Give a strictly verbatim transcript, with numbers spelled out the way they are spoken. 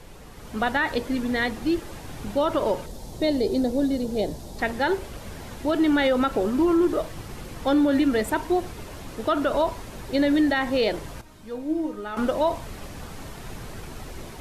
mbaɗa e tribunal ɗi goto o pelle ina holliri hen caggal wonni mayo makko luluɗo on mo limre sappo goɗɗo o ina winda hen yo wuur lamɗo o